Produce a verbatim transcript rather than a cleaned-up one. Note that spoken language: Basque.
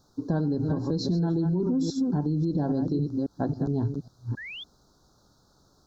talde profesionalei buruz ari dira beti, jakina.